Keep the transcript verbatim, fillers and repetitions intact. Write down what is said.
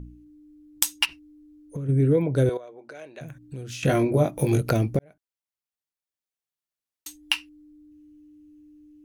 Orubiri rw'omugabe wa Buganda nirushangwa omuri Kampala.